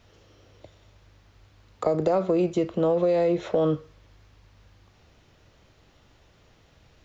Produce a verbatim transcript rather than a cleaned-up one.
когда выйдет новый айфон